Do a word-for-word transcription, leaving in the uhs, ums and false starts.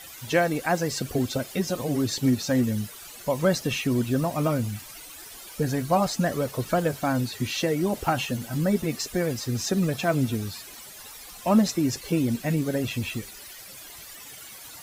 The journey as a supporter isn't always smooth sailing, but rest assured you're not alone. There's a vast network of fellow fans who share your passion and may be experiencing similar challenges. Honesty is key in any relationship.